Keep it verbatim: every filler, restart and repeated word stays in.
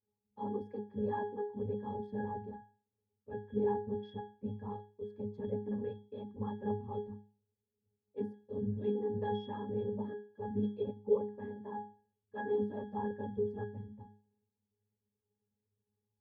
अब उसके क्रियात्मक होने का अवसर आ गया, पर क्रियात्मक शक्ति का उसके चरित्र में एकमात्र भाव था। इस उद्विग्न दशा में वह कभी एक कोट पहनता, कभी उसे उतार कर दूसरा पहनता।